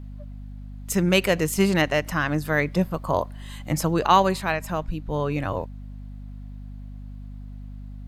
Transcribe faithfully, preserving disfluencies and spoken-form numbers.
to make a decision at that time is very difficult. And so we always try to tell people, you know,